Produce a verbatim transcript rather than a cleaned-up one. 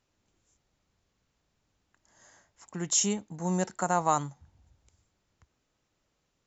включи бумер караван